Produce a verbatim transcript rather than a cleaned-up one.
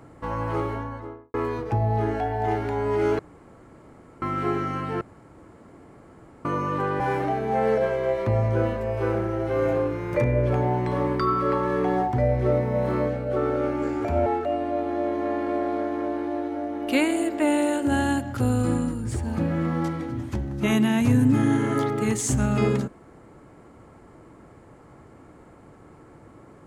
Qué bella cosa en ayunarte solo.